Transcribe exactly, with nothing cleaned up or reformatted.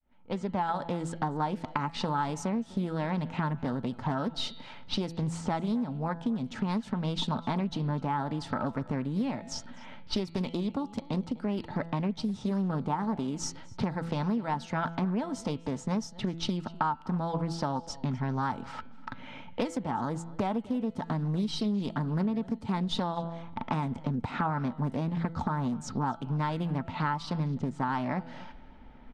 Isabel is a life actualizer, healer, and accountability coach. She has been studying and working in transformational energy modalities for over thirty years. She has been able to integrate her energy healing modalities to her family restaurant and real estate business to achieve optimal results in her life. Isabel is dedicated to unleashing the unlimited potential and empowerment within her clients while igniting their passion and desire